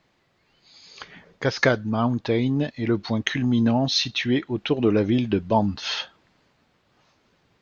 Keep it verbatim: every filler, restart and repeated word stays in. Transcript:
Cascade Mountain est le point culminant situé autour de la ville de Banff.